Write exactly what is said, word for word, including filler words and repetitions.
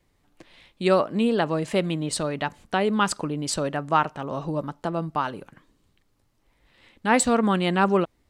Jo niillä voi feminisoida tai maskulinisoida vartaloa huomattavan paljon. Naishormonien avulla